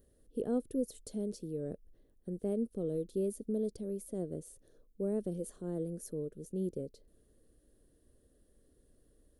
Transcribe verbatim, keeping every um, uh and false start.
He afterwards returned to Europe and then followed years of military service wherever his hireling sword was needed.